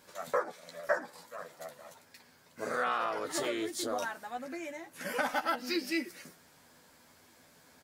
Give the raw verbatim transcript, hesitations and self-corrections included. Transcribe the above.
Bravo Ciccio! Guarda, vado bene? Sì, sì!